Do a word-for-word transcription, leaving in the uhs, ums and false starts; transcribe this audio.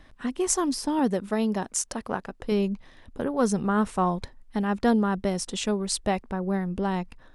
I guess I'm sorry that Vrain got stuck like a pig, but it wasn't my fault, and I've done my best to show respect by wearing black.